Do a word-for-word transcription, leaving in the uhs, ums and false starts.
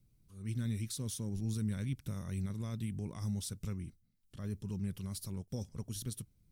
vyhnanie Hyksos-ov z územia Egypta a ich nadvlády bol Ahmose prvý. Pravdepodobne to nastalo po roku tisícpäťstopäťdesiatosem